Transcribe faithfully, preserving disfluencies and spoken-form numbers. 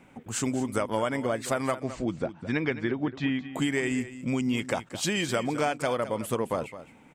kushungurudza pavanenge vachifanira kufudza dzinenge dziri kuti kwirei munyika. Zvii zvamungataura pamusoro pazvo?